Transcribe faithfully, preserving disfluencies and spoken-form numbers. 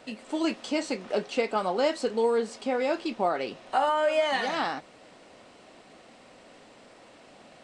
You fully kiss a, a chick on the lips at Laura's karaoke party. Oh, yeah. Yeah.